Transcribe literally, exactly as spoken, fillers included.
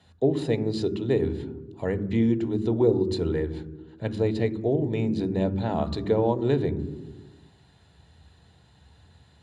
All things that live are imbued with the will to live, and they take all means in their power to go on living.